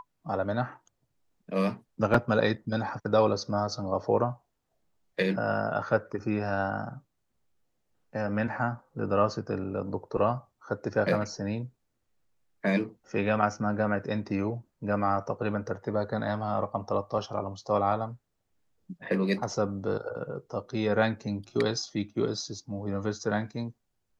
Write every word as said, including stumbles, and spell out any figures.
على منح اه. لغاية ما لقيت منحة في دولة اسمها سنغافورة. حلو. آه، أخدت فيها آه، منحة لدراسة الدكتوراه، أخدت فيها حلو. خمس سنين. حلو. في جامعة اسمها جامعة ان تي يو، جامعة تقريبا ترتيبها كان أيامها رقم تلتاشر على مستوى العالم حلو جدا. حسب آه، تقييم رانكينج كيو اس، في كيو اس اسمه يونيفرسيتي رانكينج.